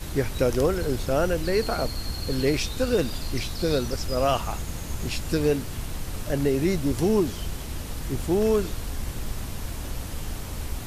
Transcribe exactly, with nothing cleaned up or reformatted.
يحتاجون الإنسان اللي يتعب، اللي يشتغل يشتغل بس براحة، يشتغل أنه يريد يفوز يفوز